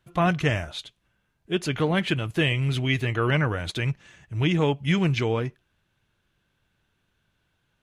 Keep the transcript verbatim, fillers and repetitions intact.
podcast. It's a collection of things we think are interesting, and we hope you enjoy.